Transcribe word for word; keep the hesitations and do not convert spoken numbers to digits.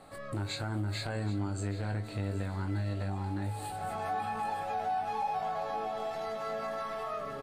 نشه نشه مازیگر که لیوانه لیوانه